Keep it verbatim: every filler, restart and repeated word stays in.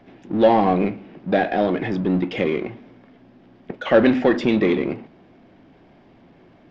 long that element has been decaying. Carbon fourteen dating.